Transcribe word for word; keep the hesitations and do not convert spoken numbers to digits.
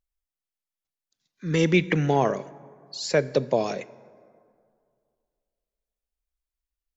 "Maybe tomorrow," said the boy.